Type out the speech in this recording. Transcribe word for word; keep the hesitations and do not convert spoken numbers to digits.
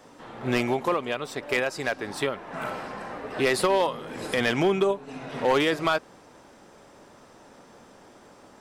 Ningún colombiano se queda sin atención. Y eso en el mundo hoy es más